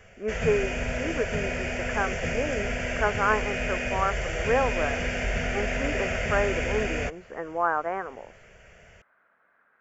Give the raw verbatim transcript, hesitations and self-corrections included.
You see, she refuses to come to me because I am so far from the railroad, and she is afraid of Indians and wild animals.